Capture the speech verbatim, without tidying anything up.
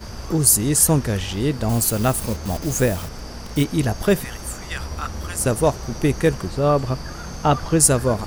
osé s'engager dans un affrontement ouvert et il a préféré fuir après avoir coupé quelques arbres, après avoir